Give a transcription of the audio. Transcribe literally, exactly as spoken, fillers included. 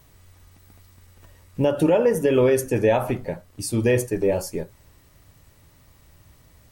Naturales del oeste de África y sudeste de Asia.